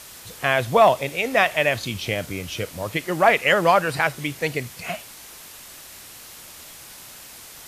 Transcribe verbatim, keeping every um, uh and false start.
as well. And in that N F C Championship market, you're right, Aaron Rodgers has to be thinking, dang,